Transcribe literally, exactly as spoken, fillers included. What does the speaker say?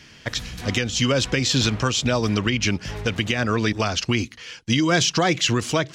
against U S bases and personnel in the region that began early last week. The U S strikes reflect